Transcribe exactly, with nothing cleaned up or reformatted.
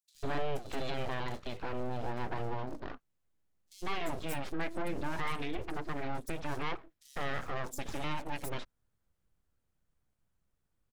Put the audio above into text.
tujuan dalam tikam misalnya bangun. Nah, jelas makna doa ini teman-teman itu juga oh kecilnya macam